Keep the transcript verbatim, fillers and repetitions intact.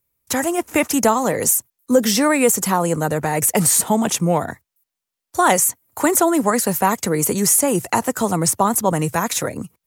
starting at fifty dollars. Luxurious Italian leather bags, and so much more. Plus, Quince only works with factories that use safe, ethical, and responsible manufacturing.